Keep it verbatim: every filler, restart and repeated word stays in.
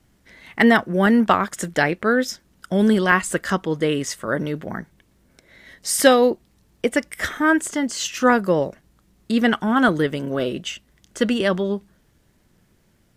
And that one box of diapers only lasts a couple days for a newborn. So it's a constant struggle, even on a living wage, to be able